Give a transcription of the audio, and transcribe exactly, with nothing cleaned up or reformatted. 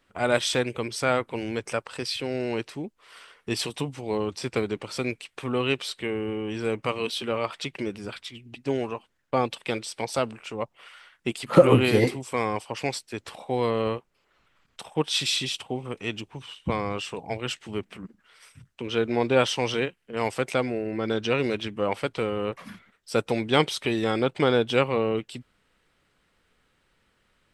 à la chaîne comme ça, qu'on nous mette la pression et tout. Et surtout pour, euh, tu sais, t'avais des personnes qui pleuraient parce que ils avaient pas reçu leur article, mais des articles bidons, genre pas un truc indispensable, tu vois. Et qui pleuraient et tout. Ok. Enfin, franchement, c'était trop, euh, trop de chichi, je trouve. Et du coup, enfin, je- en vrai, je pouvais plus. Donc j'avais demandé à changer. Et en fait, là, mon manager, il m'a dit, bah en fait, euh, ça tombe bien parce qu'il y a un autre manager euh, qui